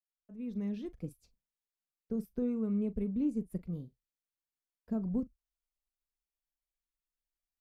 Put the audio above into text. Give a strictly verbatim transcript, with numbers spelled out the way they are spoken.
подвижная жидкость, то стоило мне приблизиться к ней, как будто